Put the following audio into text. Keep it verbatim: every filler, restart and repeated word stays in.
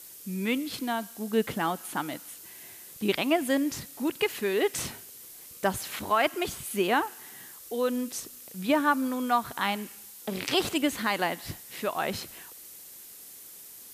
Münchner Google Cloud Summits. Die Ränge sind gut gefüllt. Das freut mich sehr. Und wir haben nun noch ein richtiges Highlight für euch.